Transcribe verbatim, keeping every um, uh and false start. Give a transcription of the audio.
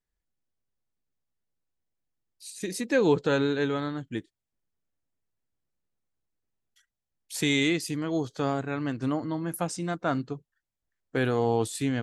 Sí, sí te gusta el, el banana split. Sí, sí me gusta realmente. No, no me fascina tanto, pero sí me